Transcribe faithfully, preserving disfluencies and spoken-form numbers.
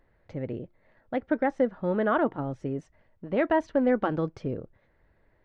activity. Like Progressive home and auto policies, they're best when they're bundled too.